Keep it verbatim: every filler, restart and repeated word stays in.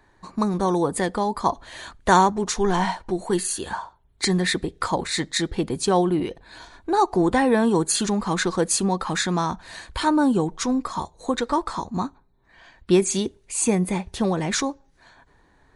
梦到了我在高考答不出来，不会写啊，真的是被考试支配的焦虑。那古代人有期中考试和期末考试吗？他们有中考或者高考吗？别急，现在听我来说。